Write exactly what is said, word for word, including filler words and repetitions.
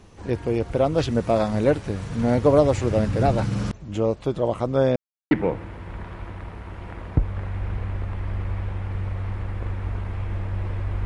Estoy esperando a si me pagan el ERTE. No he cobrado absolutamente nada. Yo estoy trabajando en equipo.